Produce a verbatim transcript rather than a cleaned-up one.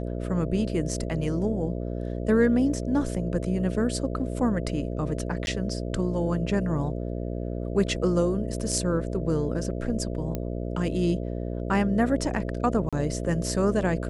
from obedience to any law, there remains nothing but the universal conformity of its actions to law in general, which alone is to serve the will as a principle, that is, I am never to act otherwise than so that I